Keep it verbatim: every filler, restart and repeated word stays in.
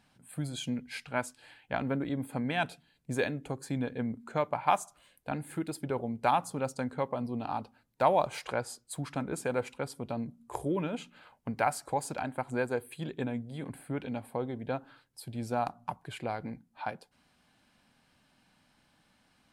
physischen Stress. Ja, und wenn du eben vermehrt diese Endotoxine im Körper hast, dann führt es wiederum dazu, dass dein Körper in so eine Art Dauerstresszustand ist. Ja, der Stress wird dann chronisch und das kostet einfach sehr, sehr viel Energie und führt in der Folge wieder zu dieser Abgeschlagenheit.